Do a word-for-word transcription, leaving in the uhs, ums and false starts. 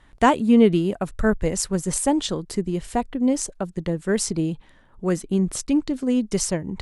That unity of purpose was essential to the effectiveness of the diversity was instinctively discerned.